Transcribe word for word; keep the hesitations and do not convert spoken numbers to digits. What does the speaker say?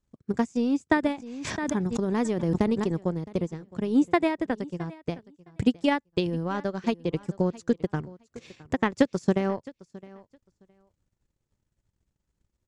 昔インスタであのこのラジオで歌日記のコーナーやってるじゃん。これインスタでやってた時があって、プリキュアっていうワードが入ってる曲を作ってたの。だからちょっとそれを